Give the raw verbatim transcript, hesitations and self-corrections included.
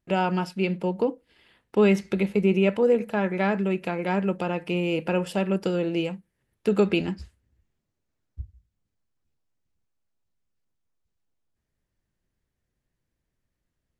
dura más bien poco, pues preferiría poder cargarlo y cargarlo para que, para usarlo todo el día. ¿Tú qué opinas?